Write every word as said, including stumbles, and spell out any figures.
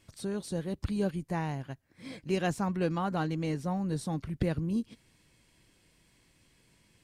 l'ouverture serait prioritaire. Les rassemblements dans les maisons ne sont plus permis.